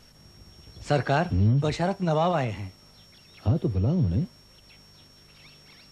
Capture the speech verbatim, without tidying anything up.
सरकार, बशरत नवाब आए हैं। हाँ तो बुलाओ उन्हें।